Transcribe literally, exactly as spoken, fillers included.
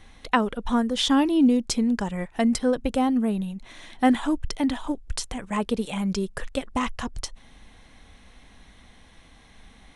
out upon the shiny new tin gutter until it began raining, and hoped and hoped that Raggedy Andy could get back up to